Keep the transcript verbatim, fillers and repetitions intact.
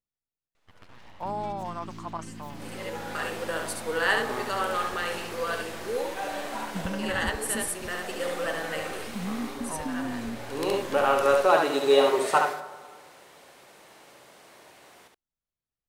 어, 나도 가봤어. Jadi paling udah sebulan, tapi kalau normal dua ribu, perkiraan bisa sekitar tiga bulanan lagi. Oh. Ini berharga tuh ada juga yang rusak.